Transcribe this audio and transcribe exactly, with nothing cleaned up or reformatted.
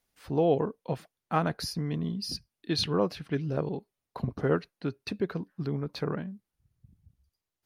Floor of Anaximenes is relatively level compared to the typical lunar terrain.